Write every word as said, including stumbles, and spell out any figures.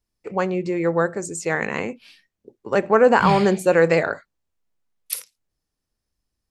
when you do your work as a C R N A? Like, what are the elements that are there?